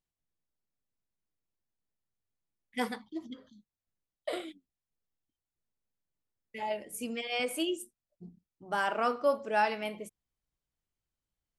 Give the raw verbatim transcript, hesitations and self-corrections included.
Claro, si me decís barroco, probablemente